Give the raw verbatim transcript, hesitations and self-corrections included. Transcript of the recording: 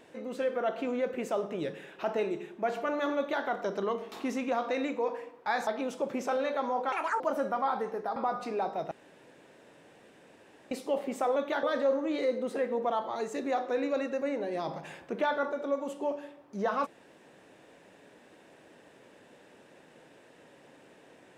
एक दूसरे पे रखी हुई है, फिसलती है हथेली। बचपन में हम लोग क्या करते थे, लोग किसी की हथेली को ऐसा कि उसको फिसलने का मौका ऊपर से दबा देते थे, अब बाप चिल्लाता था। इसको फिसलना क्या करना जरूरी है, एक दूसरे के ऊपर आप ऐसे भी हथेली वाली दे भाई ना यहाँ पर, तो क्या करते थे लोग उसको यहाँ